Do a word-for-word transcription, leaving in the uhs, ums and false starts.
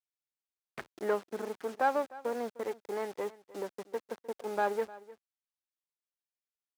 Los resultados suelen ser excelentes y los efectos secundarios